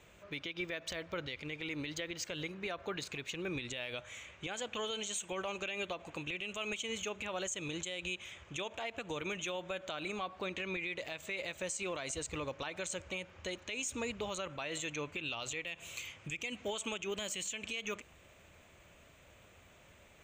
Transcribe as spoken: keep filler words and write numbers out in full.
पीके की वेबसाइट पर देखने के लिए मिल जाएगी, जिसका लिंक भी आपको डिस्क्रिप्शन में मिल जाएगा। यहाँ से आप थोड़ा सा नीचे स्क्रॉल डाउन करेंगे तो आपको कंप्लीट इन्फॉर्मेशन इस जॉब के हवाले से मिल जाएगी। जॉब टाइप है गवर्नमेंट जॉब है। तालीम आपको इंटरमीडिएट, एफए, एफएससी और आईसीएस के लोग अप्लाई कर सकते हैं। तेईस मई दो हज़ार बाईस जो जॉब की लास्ट डेट है। वीकेंड पोस्ट मौजूद है। असिस्टेंट की है जो